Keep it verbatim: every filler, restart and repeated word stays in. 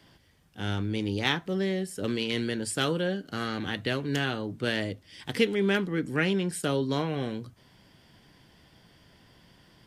um, Minneapolis, I mean, in Minnesota. Um, I don't know, but I couldn't remember it raining so long